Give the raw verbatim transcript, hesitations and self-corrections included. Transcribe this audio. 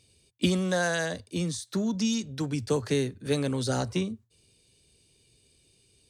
In, in studi dubito che vengano usati.